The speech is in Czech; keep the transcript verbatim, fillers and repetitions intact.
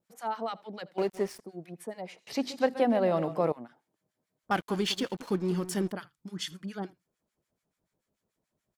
Dosáhla podle policistů více než tři čtvrtě milionu korun. Parkoviště obchodního centra. Muž v bílém